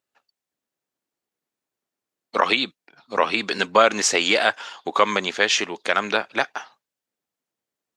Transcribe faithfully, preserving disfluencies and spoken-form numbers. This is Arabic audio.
رهيب، رهيب إن البايرن سيئة وكمباني فاشل والكلام ده، لأ.